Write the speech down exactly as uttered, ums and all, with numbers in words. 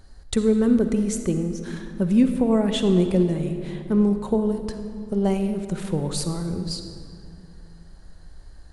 To remember these things, of you four I shall make a lay, and will call it the Lay of the Four Sorrows.